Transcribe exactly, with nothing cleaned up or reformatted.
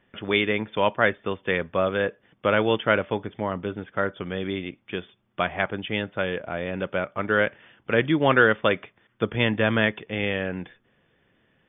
weighting, so I'll probably still stay above it. But I will try to focus more on business cards, so maybe just by happen chance I, I end up at, under it. But I do wonder if, like, the pandemic and